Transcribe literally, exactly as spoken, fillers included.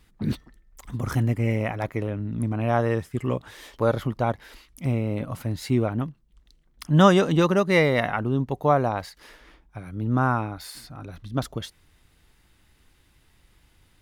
por gente que a la que mi manera de decirlo puede resultar eh, ofensiva, ¿no? No, yo, yo creo que alude un poco a las, a las mismas, a las mismas cuestiones